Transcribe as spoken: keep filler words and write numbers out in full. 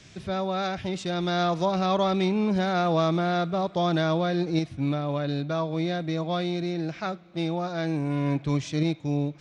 الفواحش ما ظهر منها وما بطن والإثم والبغي بغير الحق وأن تشركوا